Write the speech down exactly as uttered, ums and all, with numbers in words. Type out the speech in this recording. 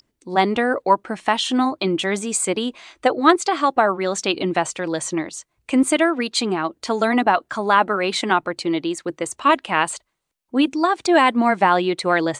lender, or professional in Jersey City that wants to help our real estate investor listeners, consider reaching out to learn about collaboration opportunities with this podcast. We'd love to add more value to our listeners.